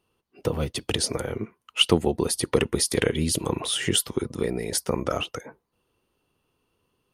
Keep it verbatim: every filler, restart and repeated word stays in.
Давайте признаем, что в области борьбы с терроризмом существуют двойные стандарты.